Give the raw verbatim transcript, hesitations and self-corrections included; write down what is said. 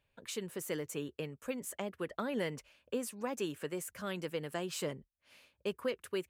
production facility in Prince Edward Island is ready for this kind of innovation. Equipped with